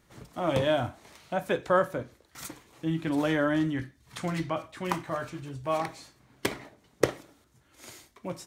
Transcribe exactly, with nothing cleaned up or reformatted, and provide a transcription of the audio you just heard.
Oh yeah, that fit perfect. Then you can layer in your twenty cartridges box. What's